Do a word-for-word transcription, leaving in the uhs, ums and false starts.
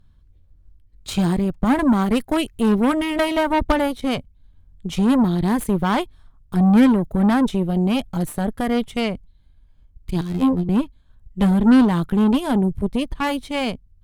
જ્યારે પણ મારે કોઈ એવો નિર્ણય લેવો પડે છે જે મારા સિવાય અન્ય લોકોના જીવનને અસર કરે છે, ત્યારે મને ડરની લાગણીની અનુભૂતિ થાય છે.